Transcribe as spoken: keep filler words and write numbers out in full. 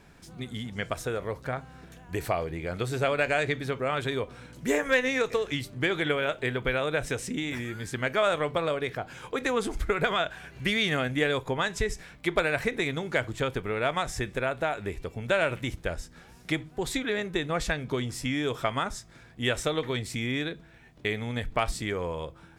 y me pasé de rosca de fábrica. Entonces ahora cada vez que empiezo el programa yo digo, bienvenido todo, y veo que el operador hace así y me dice, me acaba de romper la oreja. Hoy tenemos un programa divino en Diálogos Comanches, que para la gente que nunca ha escuchado este programa se trata de esto, juntar artistas que posiblemente no hayan coincidido jamás y hacerlo coincidir en un espacio